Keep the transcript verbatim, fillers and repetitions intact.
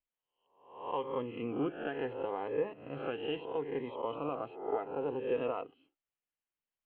El contingut d'aquesta base és el mateix pel que disposa la base quarta de les generals.